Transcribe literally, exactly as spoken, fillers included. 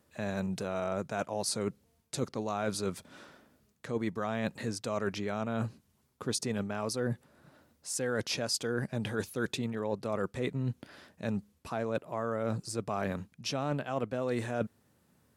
and uh, that also took the lives of Kobe Bryant, his daughter Gianna, Christina Mauser, Sarah Chester, and her thirteen-year-old daughter Peyton, and pilot Ara Zabayan. John Altobelli had